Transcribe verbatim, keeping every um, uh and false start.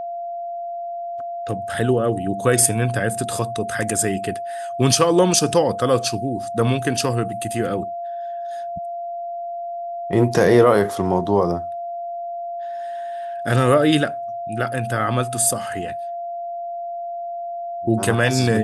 طب حلو قوي وكويس ان انت عرفت تخطط حاجة زي كده. وان شاء الله مش هتقعد ثلاث شهور، ده ممكن شهر بالكتير قوي. انت ايه رأيك في الموضوع ده؟ انا رأيي لا لا، انت عملت الصح يعني. انا حاسس وكمان